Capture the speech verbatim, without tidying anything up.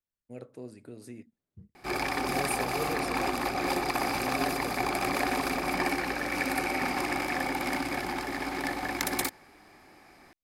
muertos y cosas así. No se aburre, se va. No le gusta hacer eso.